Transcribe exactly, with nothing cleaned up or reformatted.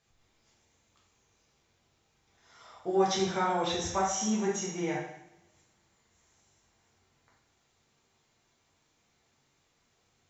Очень хороший, спасибо тебе.